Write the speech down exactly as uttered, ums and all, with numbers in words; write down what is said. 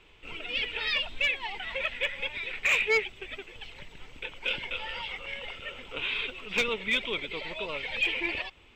В Ютубе только выкладывай.